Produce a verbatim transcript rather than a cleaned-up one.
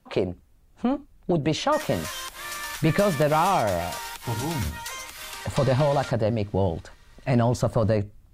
shocking. Hmm? Would be shocking. Because there are, uh, mm-hmm. for the whole academic world, and also for the